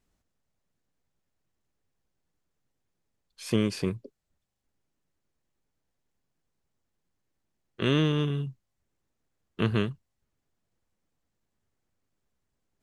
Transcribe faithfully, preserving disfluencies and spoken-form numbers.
Sim, sim. Hum, uhum.